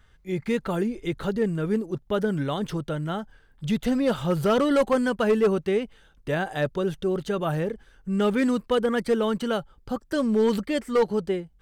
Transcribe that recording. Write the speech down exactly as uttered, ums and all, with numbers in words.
एकेकाळी एखादे नवीन उत्पादन लाँच होताना जिथे मी हजारो लोकांना पाहिले होते, त्या ॲपल स्टोअरच्या बाहेर नवीन उत्पादनाच्या लाँचला फक्त मोजकेच लोक होते.